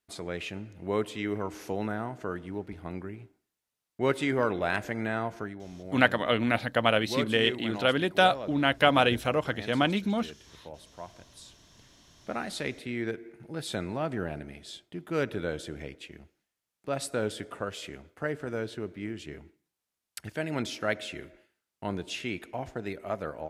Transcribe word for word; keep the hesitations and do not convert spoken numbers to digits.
consolation. Woe to you who are full now, for you will be hungry. Woe to you who are laughing now, for you will mourn. Una, una cámara visible y ultravioleta, una cámara infrarroja que se llama Nigmos. But I say to you that, listen, love your enemies, do good to those who hate you, bless those who curse you, pray for those who abuse you. If anyone strikes you on the cheek, offer the other also.